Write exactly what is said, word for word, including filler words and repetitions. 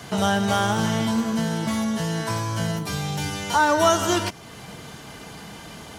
My mind, I was a